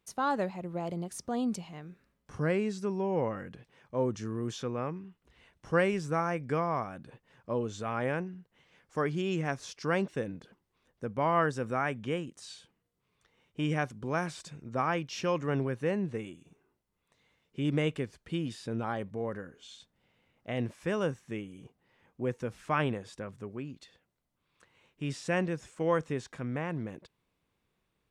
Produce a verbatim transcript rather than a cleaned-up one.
his father had read and explained to him. Praise the Lord, O Jerusalem. Praise thy God, O Zion, for he hath strengthened the bars of thy gates. He hath blessed thy children within thee. He maketh peace in thy borders, and filleth thee with the finest of the wheat. He sendeth forth his commandment,